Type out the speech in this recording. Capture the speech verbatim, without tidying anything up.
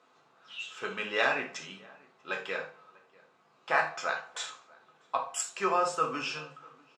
Familiarity, like a cataract, obscures the vision